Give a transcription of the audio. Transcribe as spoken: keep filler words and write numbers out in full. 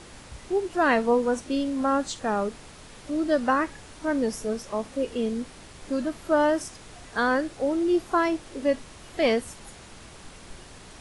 Hoopdriver was being marched out through the back premises of the inn to the first and only fight with fists